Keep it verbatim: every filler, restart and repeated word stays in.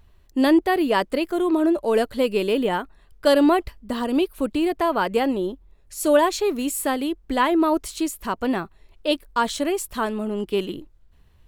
नंतर यात्रेकरू म्हणून ओळखले गेलेल्या कर्मठ धार्मिक फुटीरतावाद्यांनी सोळाशे वीस साली प्लायमाऊथची स्थापना एक आश्रयस्थान म्हणून केली.